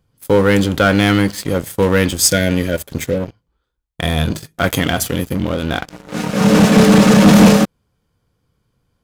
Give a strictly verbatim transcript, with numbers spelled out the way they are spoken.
full range of dynamics, you have full range of sound, you have control. And I can't ask for anything more than that.